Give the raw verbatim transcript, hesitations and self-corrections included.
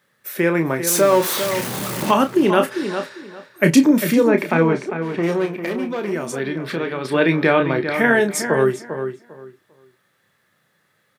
failing myself. Oddly enough, I didn't feel like I was failing anybody else. I didn't feel like I was letting down my parents or, or